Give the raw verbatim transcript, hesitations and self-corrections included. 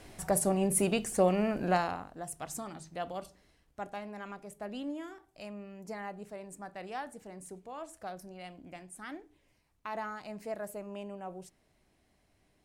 Els que són incívics són la, les persones. Llavors, per tant, hem d'anar amb aquesta línia, hem generat diferents materials, diferents suports que els anirem llançant. Ara hem fet recentment una bústia